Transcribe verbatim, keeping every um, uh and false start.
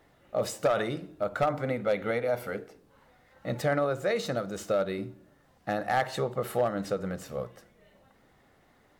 of study accompanied by great effort, internalization of the study, and actual performance of the mitzvot.